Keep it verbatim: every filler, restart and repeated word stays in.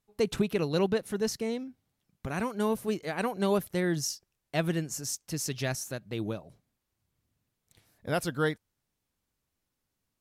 they tweak it a little bit for this game, but I don't know if we I don't know if there's evidence to suggest that they will. And that's a great